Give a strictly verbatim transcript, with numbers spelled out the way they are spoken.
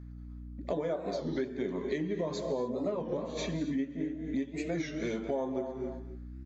Ama yapmasını beklemiyorum. elli bas puanda ne yapar? Şimdi bir yetmiş beş puanlık